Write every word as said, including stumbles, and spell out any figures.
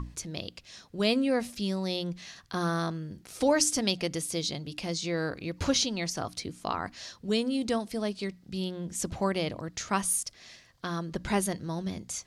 to make, when you're feeling um, forced to make a decision because you're you're pushing yourself too far, when you don't feel like you're being supported or trust um, the present moment,